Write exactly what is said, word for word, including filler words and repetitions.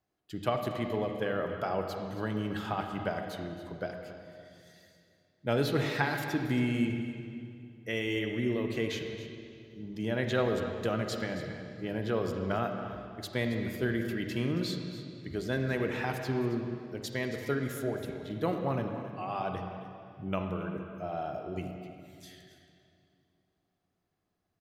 to talk to people up there about bringing hockey back to Quebec. Now, this would have to be a relocation. The N H L is done expanding. The N H L is not expanding to thirty-three teams, because then they would have to expand to thirty-four teams. You don't want an odd numbered uh, league.